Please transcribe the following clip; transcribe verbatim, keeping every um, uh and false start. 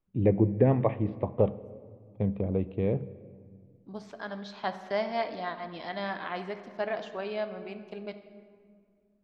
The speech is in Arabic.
لقدام راح يستقر. فهمتي علي كيف؟ بص انا مش حاساها، يعني انا عايزاك تفرق شويه ما بين كلمه